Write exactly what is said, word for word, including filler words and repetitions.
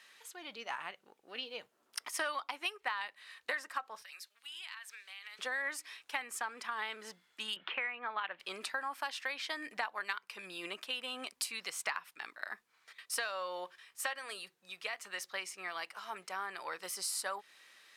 Best way to do that? How, what do you do? So I think that there's a couple things. We as managers can sometimes be carrying a lot of internal frustration that we're not communicating to the staff member. So suddenly you, you get to this place and you're like, oh, I'm done, or this is so